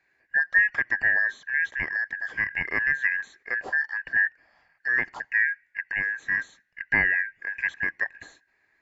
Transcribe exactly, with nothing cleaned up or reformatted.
My day to class mostly automatically emissions and quote unquote I love cooking, eat oasis, eat Bowie, and kiss my ducks.